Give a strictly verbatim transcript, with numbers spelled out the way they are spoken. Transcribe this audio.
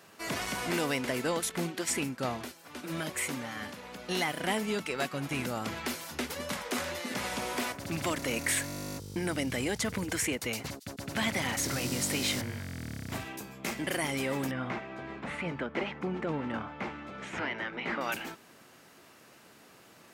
noventa y dos punto cinco. Máxima, la radio que va contigo. Vortex noventa y ocho punto siete. Badass Radio Station. Radio uno, ciento tres punto uno. Suena mejor.